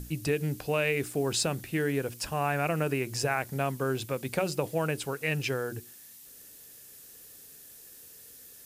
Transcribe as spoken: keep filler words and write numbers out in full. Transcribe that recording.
he didn't play for some period of time. I don't know the exact numbers, but because the Hornets were injured,